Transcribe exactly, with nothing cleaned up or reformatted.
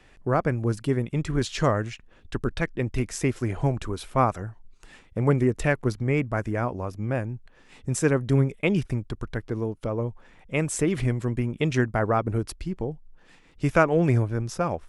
Robin was given into his charge to protect and take safely home to his father, and when the attack was made by the outlaw's men, instead of doing anything to protect the little fellow and save him from being injured by Robin Hood's people, he thought only of himself.